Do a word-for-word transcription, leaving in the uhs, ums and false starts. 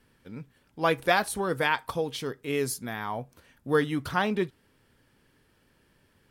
Like, that's where that culture is now, where you kind of